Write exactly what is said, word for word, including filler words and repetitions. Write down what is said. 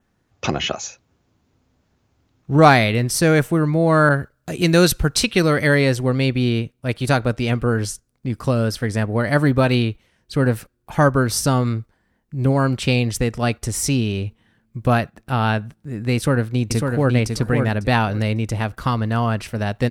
punish us. Right. And so if we're more in those particular areas where maybe, like you talk about the Emperor's New Clothes, for example, where everybody sort of harbors some norm change they'd like to see, but uh, they sort of need to coordinate to, to bring that about, and they need to have common knowledge for that, then